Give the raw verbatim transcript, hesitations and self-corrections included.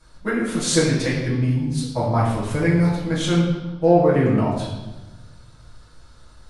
Will you facilitate the means of my fulfilling that mission, or will you not?